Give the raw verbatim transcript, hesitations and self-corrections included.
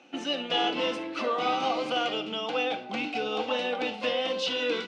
And madness crawls out of nowhere. We go where adventure